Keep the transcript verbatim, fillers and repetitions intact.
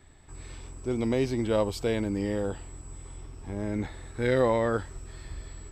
did an amazing job of staying in the air. And there are